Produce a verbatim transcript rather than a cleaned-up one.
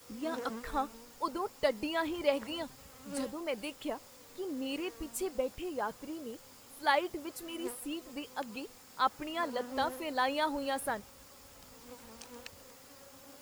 ਦੀਆਂ ਅੱਖਾਂ ਉਦੋਂ ਟੱਡੀਆਂ ਹੀ ਰਹਿ ਗਈਆਂ ਜਦੋਂ ਮੈਂ ਦੇਖਿਆ ਕਿ ਮੇਰੇ ਪਿੱਛੇ ਬੈਠੇ ਯਾਤਰੀ ਨੇ ਫਲਾਈਟ ਵਿੱਚ ਮੇਰੀ ਸੀਟ ਦੇ ਅੱਗੇ ਆਪਣੀਆਂ ਲੱਤਾਂ ਫੈਲਾਈਆਂ ਹੋਈਆਂ ਸਨ।